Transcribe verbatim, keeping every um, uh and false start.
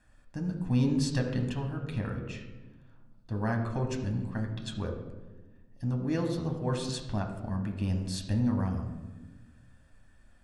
Then the Queen stepped into her carriage, the rag coachman cracked his whip, and the wheels of the horse's platform began spinning around.